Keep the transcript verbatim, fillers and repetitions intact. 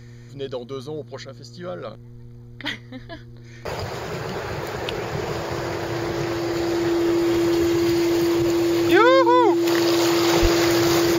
Venez dans deux ans au prochain festival. Là. Youhou!